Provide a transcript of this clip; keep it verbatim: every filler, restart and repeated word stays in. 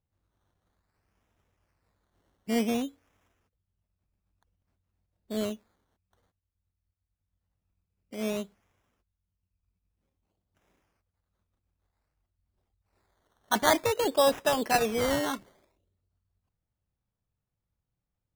Mm-hmm. Mm. Mm. A parte che costa un casino.